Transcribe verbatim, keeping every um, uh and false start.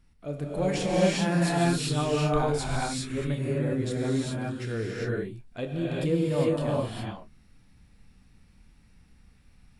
Of the question and answers now asked women in various members of the jury, I need give no account.